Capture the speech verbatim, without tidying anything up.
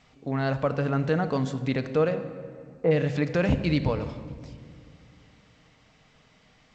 una de las partes de la antena con sus directores, eh, reflectores y dipólogos.